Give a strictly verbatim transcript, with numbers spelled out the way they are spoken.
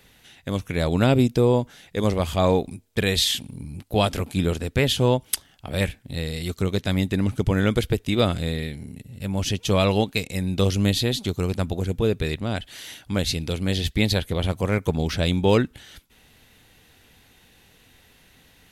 Hemos creado un hábito, hemos bajado tres, cuatro kilos de peso. A ver, eh, yo creo que también tenemos que ponerlo en perspectiva. Eh, hemos hecho algo que en dos meses yo creo que tampoco se puede pedir más. Hombre, si en dos meses piensas que vas a correr como Usain Bolt,